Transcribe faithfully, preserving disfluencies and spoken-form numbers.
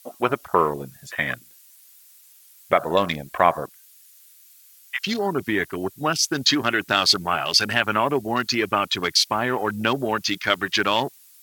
with a pearl in his hand. Babylonian proverb. If you own a vehicle with less than two hundred thousand miles and have an auto warranty about to expire or no warranty coverage at all,